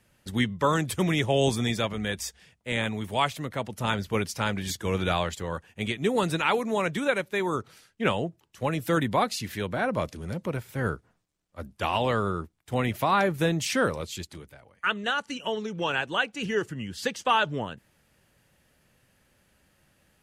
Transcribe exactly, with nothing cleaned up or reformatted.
We burned too many holes in these oven mitts, and we've washed them a couple times, but it's time to just go to the dollar store and get new ones. And I wouldn't want to do that if they were, you know, twenty, thirty bucks. You feel bad about doing that. But if they're a dollar twenty-five, then sure, let's just do it that way. I'm not the only one. I'd like to hear from you. six five one